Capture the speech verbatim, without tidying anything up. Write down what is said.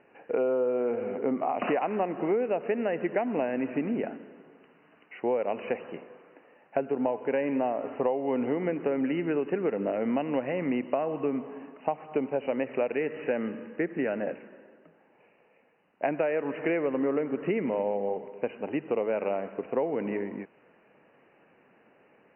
uh, um að sé annan Guð að finna í því gamla en í því nýja. Svo er alls ekki. Heldur má greina þróun hugmynda um lífið og tilveruna, um mann og heim í báðum þáttum þessa mikla rit sem Biblían er. Enda er hún skrifuð á mjög löngu tíma og þess vegna hlýtur að vera einhver þróun í, í